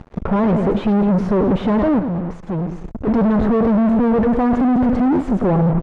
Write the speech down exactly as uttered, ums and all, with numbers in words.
Surprised that she even sought the shadow of modesties, but did not order him forward without any pretence of one.